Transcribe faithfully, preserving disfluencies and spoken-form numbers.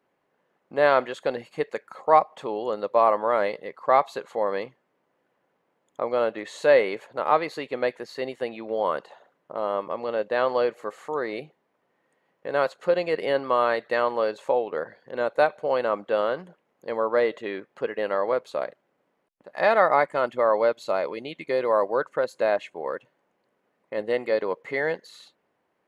Now I'm just going to hit the crop tool in the bottom right. It crops it for me. I'm going to do save. Now obviously you can make this anything you want. Um, I'm going to download for free. And now it's putting it in my downloads folder. And at that point I'm done and we're ready to put it in our website. To add our icon to our website, we need to go to our WordPress dashboard and then go to Appearance,